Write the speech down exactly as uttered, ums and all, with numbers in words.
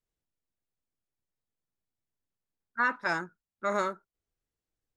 Ah, tá. Aham.